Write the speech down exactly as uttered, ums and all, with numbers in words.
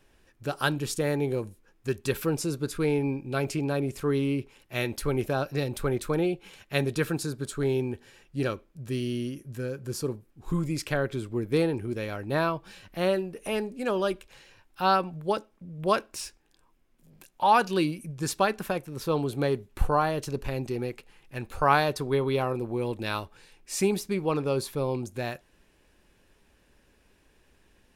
the understanding of the differences between nineteen ninety-three and twenty twenty, and the differences between, you know, the the the sort of who these characters were then and who they are now, and and you know, like um, what what oddly, despite the fact that the film was made prior to the pandemic and prior to where we are in the world now, seems to be one of those films that